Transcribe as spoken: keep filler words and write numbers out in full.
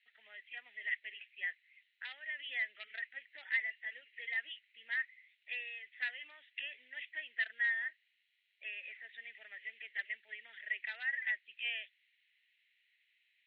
como decíamos, de las pericias. Ahora bien, con respecto a la salud de la víctima, eh, sabemos que no está internada, eh, esa es una información que también pudimos recabar, así que